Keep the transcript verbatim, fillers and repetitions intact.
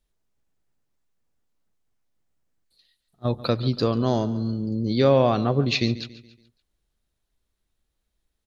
Ah, ho capito, no, mm, io a Napoli Centro.